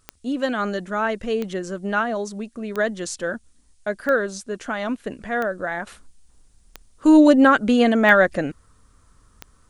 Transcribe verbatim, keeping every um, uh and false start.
Even on the dry pages of Niles' weekly register occurs the triumphant paragraph, "Who would not be an American?"